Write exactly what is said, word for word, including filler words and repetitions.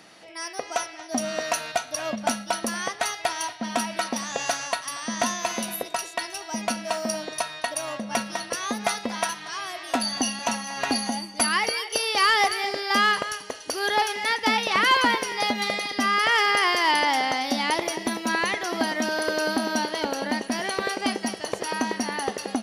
ನಾನು ಬಂದು ದ್ರೌಪದಿ ಮಾನ ಕಾಪಾಡಿದ ಶ್ರೀಕೃಷ್ಣನು ಬಂದು ದ್ರೌಪದಿ ಮಾನ ಕಾಪಾಡಿದ ಯಾರಿಗೆ ಯಾರಿಲ್ಲ ಗುರುವಿನ ದಯಾ ಬಂದ ಮೇಲ ಯಾರನ್ನು ಮಾಡುವರು ಅದವರ ಕರ್ಮದ ಕಥಸಾರ